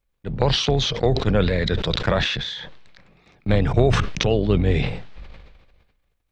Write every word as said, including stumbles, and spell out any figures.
De borstels ook kunnen leiden tot krasjes. Mijn hoofd tolde mee.